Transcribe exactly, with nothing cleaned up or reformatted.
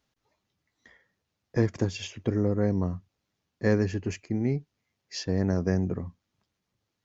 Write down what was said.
Έφθασε στο τρελορέμα, έδεσε το σκοινί σε ένα δέντρο